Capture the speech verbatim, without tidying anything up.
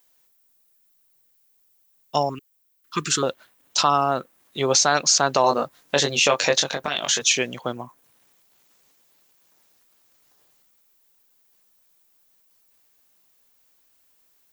哦，会比如说它有个三三刀的，但是你需要开车开半小时去，你会吗？